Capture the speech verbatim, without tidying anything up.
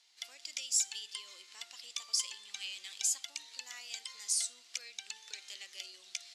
For today's video, ipapakita ko sa inyo ngayon ang isa kong client na super duper talaga yung